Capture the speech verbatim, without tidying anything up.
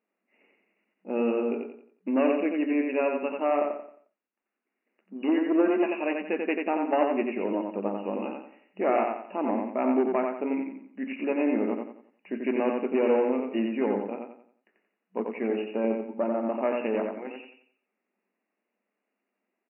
Ee, Naruto gibi biraz daha duygularıyla hareket etmekten vazgeçiyor o noktadan sonra. Ya tamam, ben bu baktım güçlenemiyorum. Çünkü Naruto bir ara onu eziyor orada. Bakıyor işte bu benden daha şey yapmış.